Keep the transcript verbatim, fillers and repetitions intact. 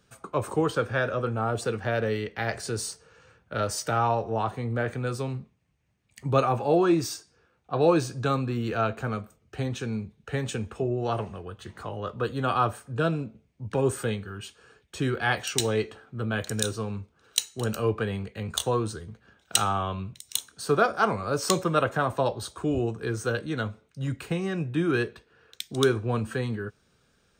Of course, I've had other knives that have had a Axis uh, style locking mechanism, but I've always I've always done the uh, kind of pinch and pinch and pull. I don't know what you call it, but you know, I've done both fingers to actuate the mechanism when opening and closing. Um, so that, I don't know, that's something that I kind of thought was cool, is that, you know, you can do it with one finger.